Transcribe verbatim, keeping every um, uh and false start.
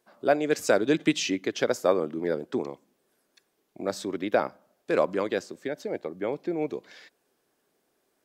l'anniversario del P C che c'era stato nel duemilaventuno. Un'assurdità, però abbiamo chiesto un finanziamento, l'abbiamo ottenuto.